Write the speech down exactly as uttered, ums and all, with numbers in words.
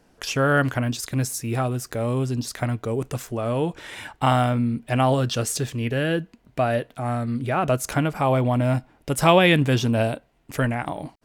sure, I'm kind of just gonna see how this goes and just kind of go with the flow, um and I'll adjust if needed. But um yeah, that's kind of how I want to that's how I envision it for now.